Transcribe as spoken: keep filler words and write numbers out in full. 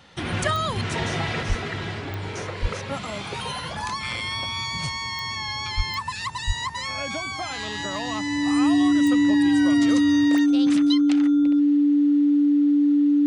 Don't! Uh-oh. Uh, don't cry, little girl. Uh, I'll order some cookies from you.